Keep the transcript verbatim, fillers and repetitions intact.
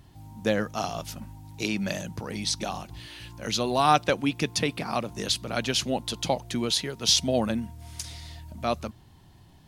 thereof. Amen. Praise God. There's a lot that we could take out of this, but I just want to talk to us here this morning about the